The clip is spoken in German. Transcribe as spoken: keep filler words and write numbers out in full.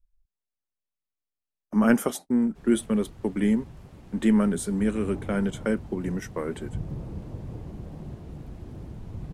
Am einfachsten löst man das Problem, indem man es in mehrere kleine Teilprobleme spaltet.